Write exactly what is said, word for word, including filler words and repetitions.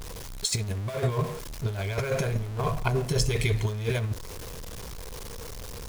Sin embargo, la guerra terminó antes de que pudieran